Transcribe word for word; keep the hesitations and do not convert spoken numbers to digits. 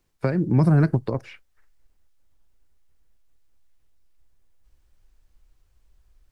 فاهم؟ المطره هناك ما بتقفش.